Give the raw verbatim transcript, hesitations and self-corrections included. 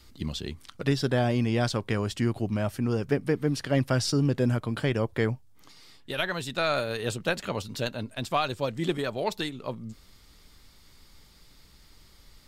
i Marseille. Og det er så der en af jeres opgaver i styregruppen er at finde ud af, hvem, hvem skal rent faktisk sidde med den her konkrete opgave? Ja, der kan man sige, der er jeg som dansk repræsentant ansvarlig for, at vi leverer vores del, og